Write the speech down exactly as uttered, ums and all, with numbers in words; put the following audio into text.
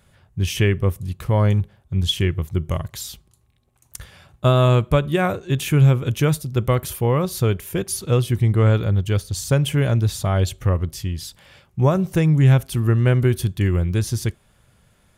the shape of the coin and the shape of the box. Uh, but yeah, it should have adjusted the box for us so it fits, else you can go ahead and adjust the center and the size properties. One thing we have to remember to do, and this is a